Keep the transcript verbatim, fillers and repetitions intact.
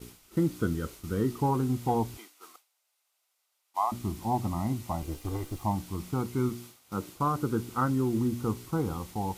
Kingston yesterday, calling for peace. The march was organized by the Jamaica Council of Churches as part of its annual week of prayer for